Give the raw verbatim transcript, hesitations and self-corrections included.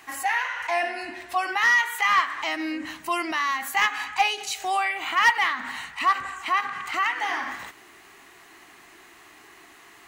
M for masa, M for masa, H for Hannah, ha ha Hannah.